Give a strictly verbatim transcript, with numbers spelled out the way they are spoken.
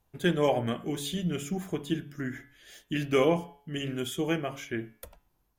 Mon énorme aussi ne souffre-t-il plus ? Il dort, mais il ne saurait marcher.